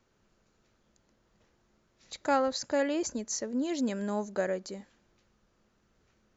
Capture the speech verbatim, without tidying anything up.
чкаловская лестница в нижнем новгороде